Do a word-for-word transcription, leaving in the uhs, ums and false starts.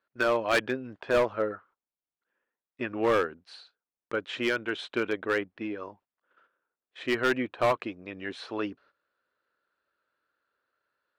No, I didn't tell her in words, but she understood a great deal. She heard you talking in your sleep.